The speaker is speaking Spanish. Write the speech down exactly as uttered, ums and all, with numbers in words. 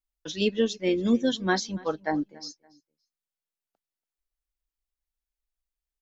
los libros de nudos más importantes.